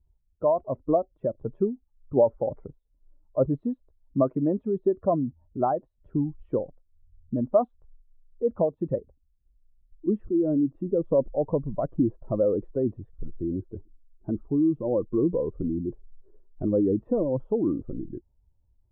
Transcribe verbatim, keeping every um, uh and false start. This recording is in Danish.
God of Blood Chapter to, Dwarf Fortress. Og til sidst, mockumentary sitcomen Life's Too Short. Men først, et kort citat. Udskrigeren i Tigersop Okopavakist har været ekstatisk for det seneste. Han frydes over et blodbad for nyligt. Han var irriteret over solen for nyligt.